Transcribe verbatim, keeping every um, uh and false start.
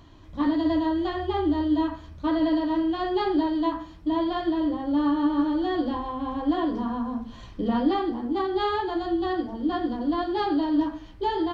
Tra la la la la la la la la. Tra la la la la la la la la. La la la la la la la la la. La la la la la la la la la la la la la la.